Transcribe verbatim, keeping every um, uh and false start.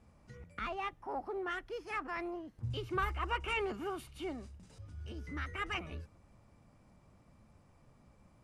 Eierkuchen mag ich aber nicht. Ich mag aber keine Würstchen. Ich mag aber nicht.